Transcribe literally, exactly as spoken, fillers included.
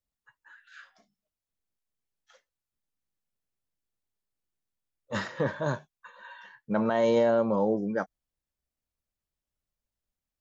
Năm nay ờ, em u cũng gặp